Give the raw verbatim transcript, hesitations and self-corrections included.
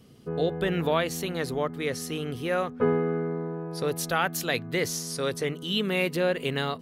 Open voicing is what we are seeing here. So it starts like this. So it's an E major in a